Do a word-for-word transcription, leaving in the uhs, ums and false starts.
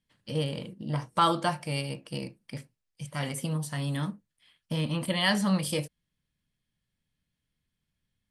eh, las pautas que, que- que establecimos ahí, ¿no? Eh, en general son mis jefes.